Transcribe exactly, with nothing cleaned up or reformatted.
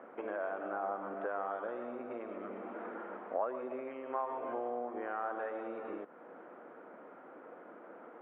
أنعمت عليهم غير المغضوب عليهم